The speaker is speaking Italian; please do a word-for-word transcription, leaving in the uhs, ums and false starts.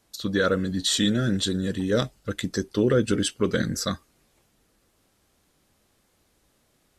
Studiare medicina, ingegneria, architettura e giurisprudenza.